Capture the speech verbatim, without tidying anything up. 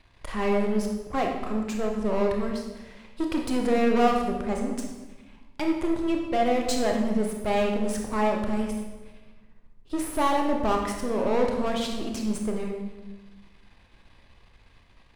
Tyron was quite comfortable with the old horse. He could do very well for the present, and thinking it better to let him have his bag in this quiet place, he sat on the box till the old horse should have eaten his dinner.